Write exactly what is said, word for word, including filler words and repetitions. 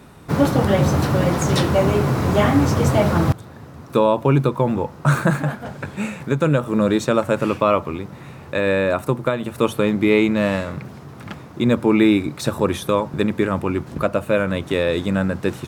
Πώς το βλέπεις αυτό έτσι, δηλαδή Γιάννης και Στέφανος? Το απόλυτο κόμπο. Δεν τον έχω γνωρίσει, αλλά θα ήθελα πάρα πολύ. Ε, αυτό που κάνει και αυτό στο N B A είναι, είναι πολύ ξεχωριστό. Δεν υπήρχαν πολλοί που καταφέρανε και γίνανε τέτοιες